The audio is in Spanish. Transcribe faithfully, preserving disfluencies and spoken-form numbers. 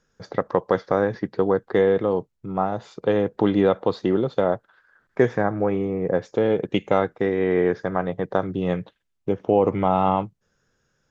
nuestra propuesta de sitio web quede lo más eh, pulida posible, o sea, que sea muy estética, que se maneje también de forma